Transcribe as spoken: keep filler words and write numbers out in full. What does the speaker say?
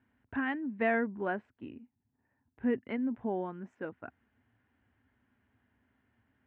Pan Verbleski put in the pole on the sofa.